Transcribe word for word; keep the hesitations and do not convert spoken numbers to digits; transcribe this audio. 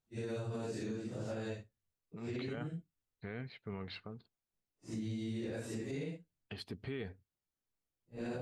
wir heute über die Partei Okay, reden. okay, ich bin mal gespannt. Die F D P. F D P. Ja,